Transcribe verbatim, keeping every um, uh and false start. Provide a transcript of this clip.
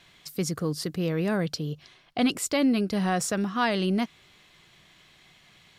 physical superiority and extending to her some highly necessary